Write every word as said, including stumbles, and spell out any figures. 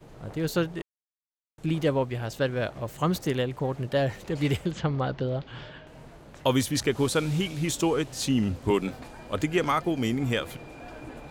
Og det er jo så lige der, hvor vi har svært ved at fremstille alle kortene, der, der bliver det alle sammen meget bedre. Og hvis vi skal gå sådan en helt historieteam på den, og det giver meget god mening her,